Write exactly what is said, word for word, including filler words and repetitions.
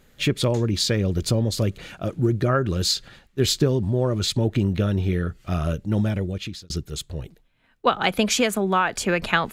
ship's already sailed. It's almost like, uh, regardless, there's still more of a smoking gun here, uh, no matter what she says at this point. Well, I think she has a lot to account